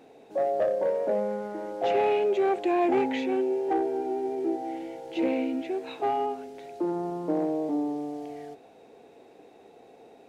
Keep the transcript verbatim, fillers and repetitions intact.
Change of direction, change of heart.